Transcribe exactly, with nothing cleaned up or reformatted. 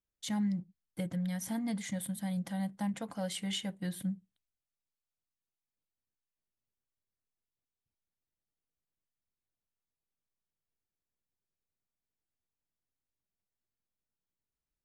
Cam dedim ya. Sen ne düşünüyorsun? Sen internetten çok alışveriş yapıyorsun.